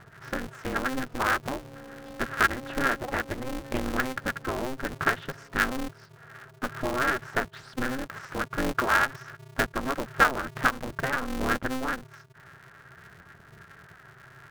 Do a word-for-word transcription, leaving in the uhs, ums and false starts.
and ceiling of marble, the furniture of ebony inlaid with gold and precious stones, the floor of such smooth, slippery glass that the little fellow tumbled down more than once.